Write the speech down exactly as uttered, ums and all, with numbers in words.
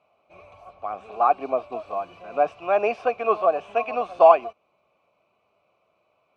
Com as lágrimas nos olhos, né? Não é, não é nem sangue nos olhos, é sangue nos olhos.